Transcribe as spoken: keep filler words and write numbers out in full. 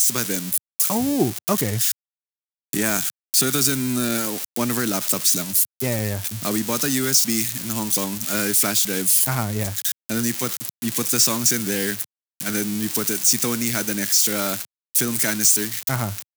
by then. Oh, okay. Yeah. So it was in uh, one of our laptops lang. Yeah, yeah, yeah. Uh, we bought a U S B in Hong Kong, a uh, flash drive. Uh-huh, yeah. And then we put we put the songs in there. And then we put it, si Tony had an extra film canister. Uh-huh.